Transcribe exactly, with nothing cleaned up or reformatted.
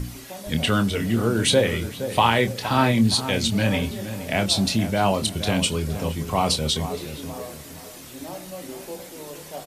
in terms of, you heard her say, five times as many absentee ballots potentially that they'll be processing.